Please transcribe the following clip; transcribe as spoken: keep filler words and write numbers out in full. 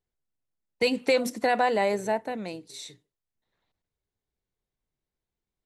Tem, temos que trabalhar, exatamente.